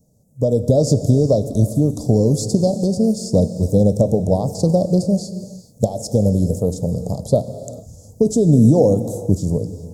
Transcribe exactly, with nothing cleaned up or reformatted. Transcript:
But it does appear like if you're close to that business, like within a couple blocks of that business, that's going to be the first one that pops up. Which in New York, which is where